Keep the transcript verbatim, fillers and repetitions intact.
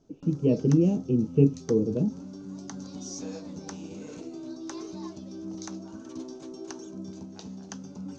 Psiquiatría en sexto, ¿verdad?